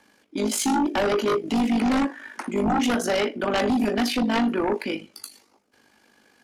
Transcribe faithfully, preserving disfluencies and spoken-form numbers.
Il signe avec les Devils du New Jersey dans la Ligue nationale de hockey.